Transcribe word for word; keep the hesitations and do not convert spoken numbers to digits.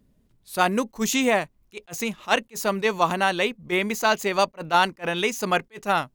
ਸਾਨੂੰ ਖੁਸ਼ੀ ਹੈ ਕਿ ਅਸੀਂ ਹਰ ਕਿਸਮ ਦੇ ਵਾਹਨਾਂ ਲਈ ਬੇਮਿਸਾਲ ਸੇਵਾ ਪ੍ਰਦਾਨ ਕਰਨ ਲਈ ਸਮਰਪਿਤ ਹਾਂ।